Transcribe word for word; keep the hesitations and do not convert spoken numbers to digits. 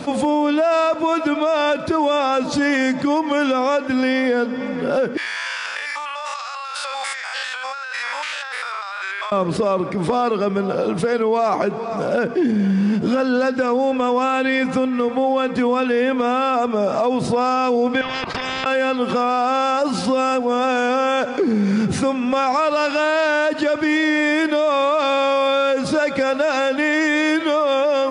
ولا بد ما تواسيكم العدلين صار فارغة من ألفين وواحد غلده مواريث النبوة والإمامة أوصاه بوصايا خاصة ثم عرغ جبينه سكن أنينه